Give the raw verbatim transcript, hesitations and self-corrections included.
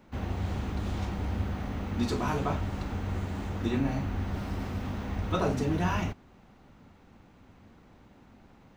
ดีจากบ้านเลยปะหรือยังไงก็ตัดสินใจไม่ได้